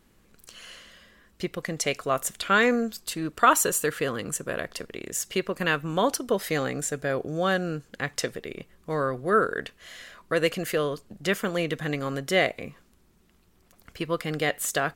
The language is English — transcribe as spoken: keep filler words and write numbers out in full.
People can take lots of time to process their feelings about activities. People can have multiple feelings about one activity or a word, or they can feel differently depending on the day. People can get stuck